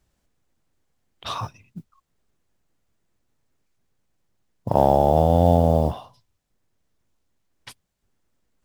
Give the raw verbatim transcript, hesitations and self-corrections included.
はい。ああ。